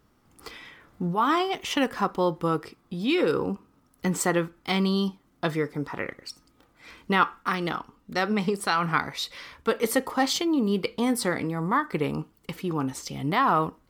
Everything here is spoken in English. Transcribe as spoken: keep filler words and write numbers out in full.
Why should a couple book you instead of any of your competitors? Now, I know that may sound harsh, but it's a question you need to answer in your marketing if you want to stand out